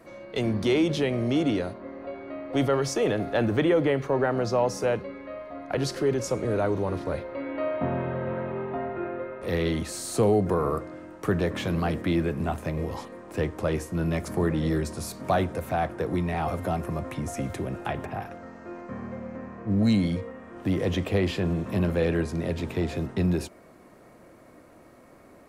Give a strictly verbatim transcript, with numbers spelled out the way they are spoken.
engaging media we've ever seen. And, and the video game programmers all said, I just created something that I would want to play. A sober prediction might be that nothing will take place in the next forty years, despite the fact that we now have gone from a P C to an iPad. We, the education innovators and the education industry,